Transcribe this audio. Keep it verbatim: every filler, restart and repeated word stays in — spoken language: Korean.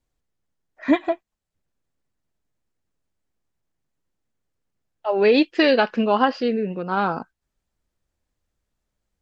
아, 웨이트 같은 거 하시는구나.